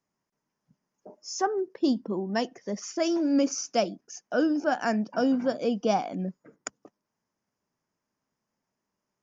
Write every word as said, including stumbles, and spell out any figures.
Some people make the same mistakes over and over again.